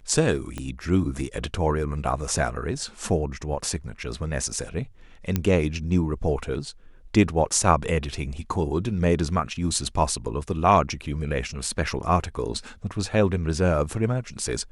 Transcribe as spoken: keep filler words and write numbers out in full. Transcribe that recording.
So he drew the editorial and other salaries, forged what signatures were necessary, engaged new reporters, did what sub-editing he could, and made as much use as possible of the large accumulation of special articles that was held in reserve for emergencies.